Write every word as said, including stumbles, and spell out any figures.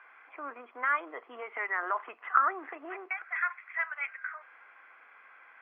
Sure of his name, that he has an allotted time for him? I'd better have to terminate the call.